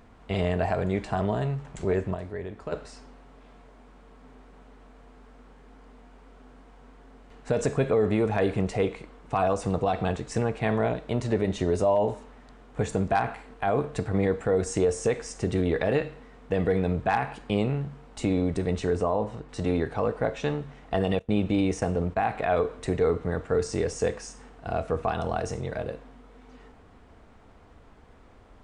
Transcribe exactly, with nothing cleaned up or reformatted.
And I have a new timeline with my graded clips. So that's a quick overview of how you can take files from the Blackmagic Cinema camera into DaVinci Resolve, push them back out to Premiere Pro C S six to do your edit, then bring them back in to DaVinci Resolve to do your color correction, and then if need be, send them back out to Adobe Premiere Pro C S six uh, for finalizing your edit.